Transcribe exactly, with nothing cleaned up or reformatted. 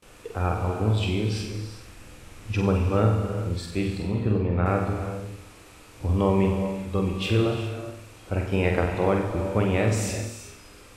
há alguns dias de uma irmã, um espírito muito iluminado, por nome Domitila, para quem é católico e conhece